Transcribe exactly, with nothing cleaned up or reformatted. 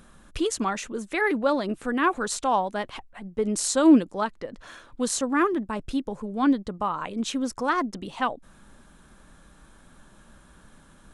Peasemarsh was very willing, for now her stall, that had been so neglected, was surrounded by people who wanted to buy, and she was glad to be helped.